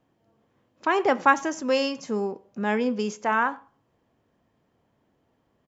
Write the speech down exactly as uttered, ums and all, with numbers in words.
find the fastest way to Marine Vista